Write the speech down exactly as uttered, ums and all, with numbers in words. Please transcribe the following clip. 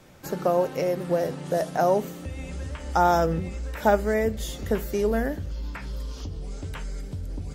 To go in with the e l f um, coverage concealer.